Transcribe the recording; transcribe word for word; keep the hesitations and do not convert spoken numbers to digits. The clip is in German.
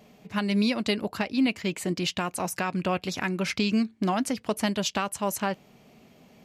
Die Pandemie und den Ukraine-Krieg sind die Staatsausgaben deutlich angestiegen. neunzig Prozent des Staatshaushalts